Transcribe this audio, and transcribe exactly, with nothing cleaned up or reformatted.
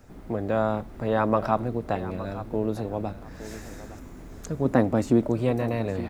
เหมือนจะพยายามบังคับให้กูแต่งอย่างนั้นแล้วกูรู้สึกว่าแบบถ้ากูแต่งไปชีวิตกูเฮี้ยนแน่ๆเลย